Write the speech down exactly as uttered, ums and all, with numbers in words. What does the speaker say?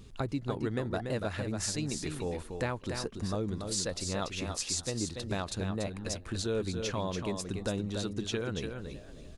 I did not I did remember, not remember ever having seen it before. before. Doubtless, Doubtless at the moment of setting out she had suspended it about her neck as a preserving charm against the dangers of the journey.